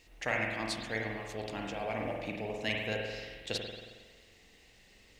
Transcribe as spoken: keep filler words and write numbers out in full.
trying to concentrate on my full-time job. I don't want people to think that just